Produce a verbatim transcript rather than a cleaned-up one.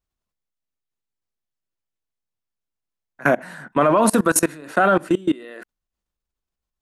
ما انا بوصف، بس في- فعلا في